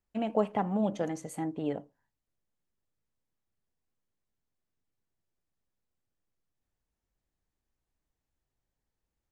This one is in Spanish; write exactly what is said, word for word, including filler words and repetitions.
me cuesta mucho en ese sentido.